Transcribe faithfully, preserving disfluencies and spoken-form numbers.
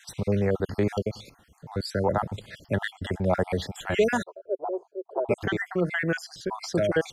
many other people. So what happened in giving the allocation trade. Yeah, that's a very necessary situation.